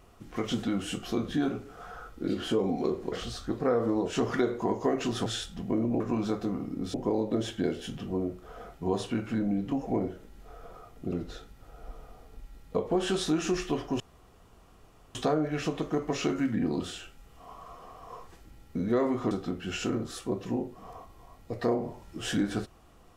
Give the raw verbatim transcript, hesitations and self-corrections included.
Прочитаю всю псалтирь, все пашеское правило. Все, хлеб кончился. Думаю, ну, уже из этой из голодной смерти. Думаю, Господи, прими дух мой. Говорит. А после слышу, что в кустарнике что-то такое пошевелилось. Я выхожу из этой пещеры, смотрю, а там светят